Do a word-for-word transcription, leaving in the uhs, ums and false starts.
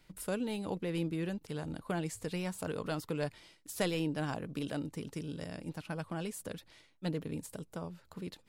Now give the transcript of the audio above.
uppföljning och blev inbjuden till en journalistresa där de skulle sälja in den här bilden till, till internationella journalister. Men det blev inställt av covid.